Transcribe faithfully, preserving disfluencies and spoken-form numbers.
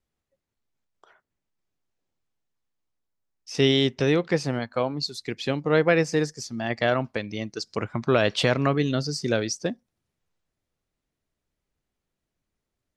Sí, te digo que se me acabó mi suscripción, pero hay varias series que se me quedaron pendientes. Por ejemplo, la de Chernobyl, no sé si la viste.